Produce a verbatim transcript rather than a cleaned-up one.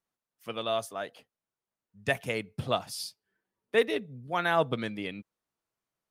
for the last like decade plus. They did one album in the end.